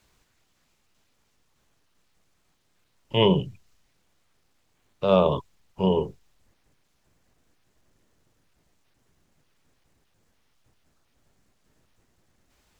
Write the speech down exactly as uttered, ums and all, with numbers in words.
응, 어, 응,